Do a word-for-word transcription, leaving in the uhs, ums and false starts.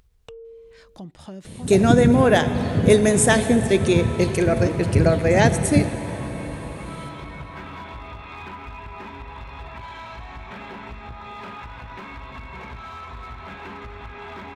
Que no demora el mensaje entre que el que lo, el que lo redacte